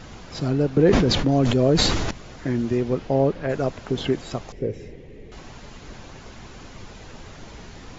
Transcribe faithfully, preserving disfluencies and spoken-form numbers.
Celebrate the small joys, and they will all add up to sweet success.